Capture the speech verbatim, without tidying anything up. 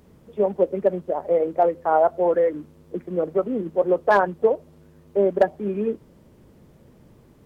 fuerte encabeza, eh, encabezada por el, el señor Jobim. Por lo tanto, eh, Brasil